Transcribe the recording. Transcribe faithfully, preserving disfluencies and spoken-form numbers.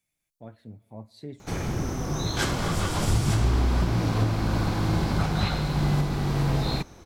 Bak şimdi hat şey şu.